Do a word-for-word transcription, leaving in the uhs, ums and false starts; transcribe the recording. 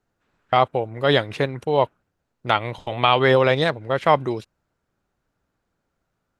ครับผมก็อย่างเช่นพวกหนังของมาเวลอะไรเงี้ยผมก็ชอบดู